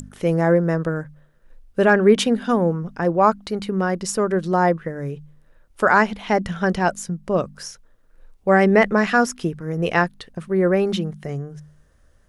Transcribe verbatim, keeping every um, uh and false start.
thing I remember, but on reaching home, I walked into my disordered library, for I had had to hunt out some books, where I met my housekeeper in the act of rearranging things.